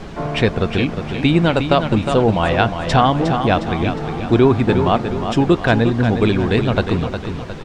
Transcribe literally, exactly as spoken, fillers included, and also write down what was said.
ക്ഷേത്രത്തിൽ തീനടത്ത ഉത്സവമായ ഛാമു യാത്രയിൽ പുരോഹിതന്മാർ ചുടുകനലിനു മുകളിലൂടെ നടക്കുന്നു.